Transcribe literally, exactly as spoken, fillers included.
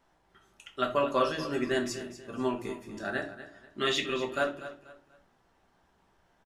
la qual cosa és una evidència, per molt que, fins ara, no hagi provocat